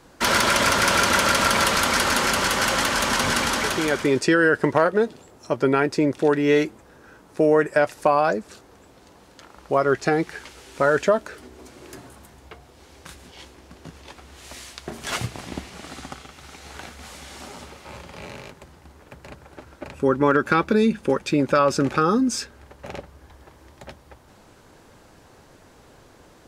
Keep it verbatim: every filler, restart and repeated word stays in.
Looking at the interior compartment of the nineteen forty-eight Ford F five water tank fire truck. Ford Motor Company, fourteen thousand pounds.